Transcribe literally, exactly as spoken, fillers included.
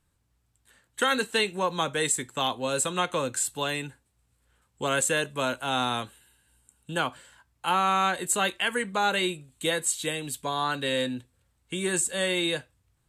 trying to think what my basic thought was. I'm not going to explain what I said, but uh, no. Uh, it's like everybody gets James Bond, and he is a